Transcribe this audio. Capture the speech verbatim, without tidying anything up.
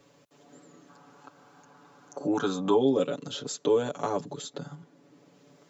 курс доллара на шестое августа